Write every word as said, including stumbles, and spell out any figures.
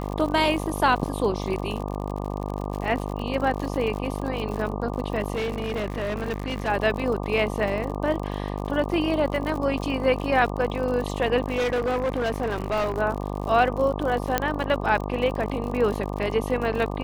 तो मैं इस हिसाब से सोच रही थी। ऐस ये बात तो सही है कि इसमें इनकम का कुछ वैसे नहीं रहता है, मतलब कि ज़्यादा भी होती है ऐसा है, पर थोड़ा सा ये रहता है ना, वही चीज़ है कि आपका जो स्ट्रगल पीरियड होगा वो थोड़ा सा लंबा होगा और वो थोड़ा सा ना मतलब आपके लिए कठिन भी हो सकता है। जैसे मतलब कि